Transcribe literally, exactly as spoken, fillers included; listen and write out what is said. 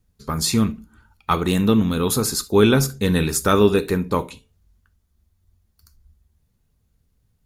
expansión, abriendo numerosas escuelas en el estado de Kentucky.